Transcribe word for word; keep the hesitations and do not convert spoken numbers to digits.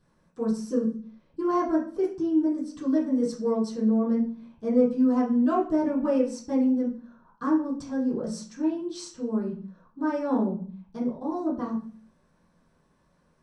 Forsooth, you have but fifteen minutes to live in this world, Sir Norman, and if you have no better way of spending them, I will tell you a strange story, my own, and all about